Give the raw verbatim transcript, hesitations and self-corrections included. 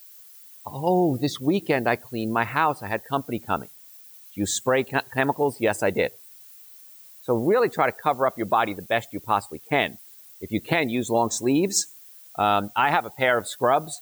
Oh, this weekend I cleaned my house. I had company coming. Do you spray chemicals? Yes, I did. So really try to cover up your body the best you possibly can. If you can, use long sleeves. Um, I have a pair of scrubs